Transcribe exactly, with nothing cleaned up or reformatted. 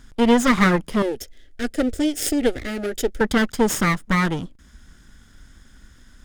It is a hard coat, a complete suit of armor to protect his soft body.